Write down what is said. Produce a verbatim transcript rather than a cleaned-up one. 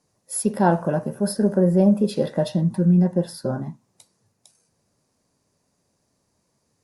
Si calcola che fossero presenti circa centomila persone.